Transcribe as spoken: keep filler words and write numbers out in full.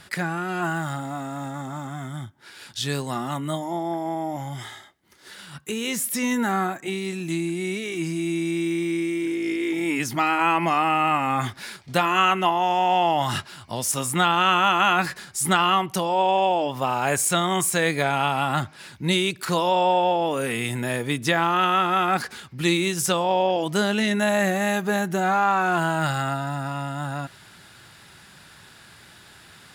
така желано, истина или измама, дано осъзнах, знам това е сън сега, никой не видях, близо дали не е беда.